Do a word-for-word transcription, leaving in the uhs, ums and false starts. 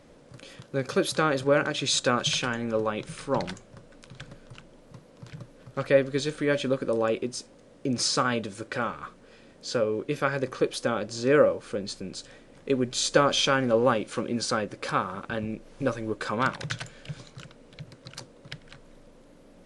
The eclipse start is where it actually starts shining the light from. Okay, because if we actually look at the light, it's inside of the car. So if I had the eclipse start at zero, for instance, it would start shining the light from inside the car and nothing would come out.